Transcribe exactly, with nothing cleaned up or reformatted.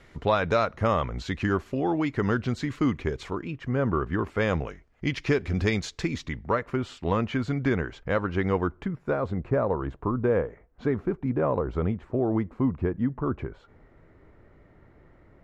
Supply dot com and secure four-week emergency food kits for each member of your family. Each kit contains tasty breakfasts, lunches, and dinners, averaging over two thousand calories per day. Save fifty dollars on each four-week food kit you purchase.